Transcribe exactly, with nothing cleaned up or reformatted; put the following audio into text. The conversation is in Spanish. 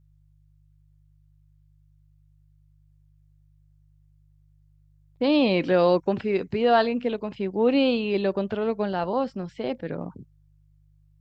Sí, lo confi- pido a alguien que lo configure y lo controlo con la voz, no sé, pero